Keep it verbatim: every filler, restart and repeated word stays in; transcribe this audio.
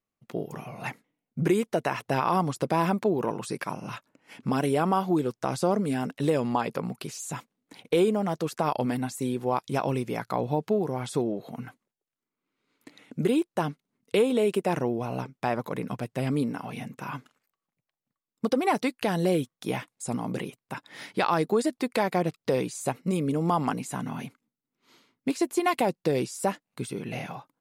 puurolle. Britta tähtää aamusta päähän puurolusikalla. Mariama huiluttaa sormiaan Leon maitomukissa. Eino natustaa omenasiivua ja Olivia kauhoo puuroa suuhun. Britta, ei leikitä ruualla, päiväkodin opettaja Minna ojentaa. Mutta minä tykkään leikkiä, sanoo Britta, ja aikuiset tykkää käydä töissä, niin minun mammani sanoi. Mikset sinä käyt töissä, kysyy Leo.